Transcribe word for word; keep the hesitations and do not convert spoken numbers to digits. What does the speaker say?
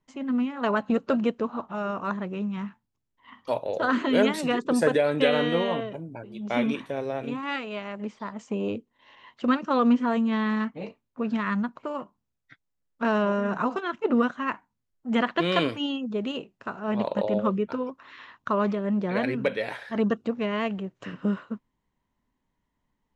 sih namanya, lewat YouTube gitu, eee, olahraganya. Oh oh oh, ya Soalnya bisa nggak bisa sempet ke jalan-jalan doang kan, gym. pagi-pagi jalan. Iya iya, bisa sih. Cuman kalau misalnya punya anak tuh, eee, aku kan anaknya dua, Kak, jarak deket Mmm. nih, jadi kalau Oh nikmatin oh, hobi tuh, kalau agak jalan-jalan ribet ya? ribet juga, gitu.